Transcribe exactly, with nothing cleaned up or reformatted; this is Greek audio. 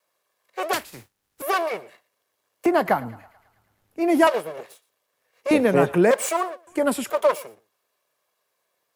Εντάξει, δεν είναι. Τι να κάνουμε. Είναι για άλλες δουλειές. Είναι να κλέψουν και να σε σκοτώσουν.